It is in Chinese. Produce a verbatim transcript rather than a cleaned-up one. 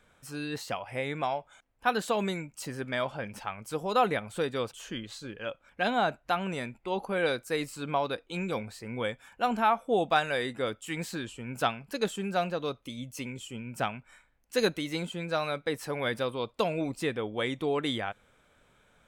只小黑猫，它的寿命其实没有很长，只活到两岁就去世了。然而当年多亏了这一只猫的英勇行为，让它获颁了一个军事勋章，这个勋章叫做迪金勋章。这个迪金勋章呢，被称为叫做动物界的维多利亚。